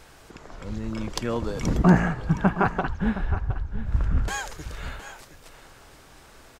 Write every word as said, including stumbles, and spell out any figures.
And then you killed it.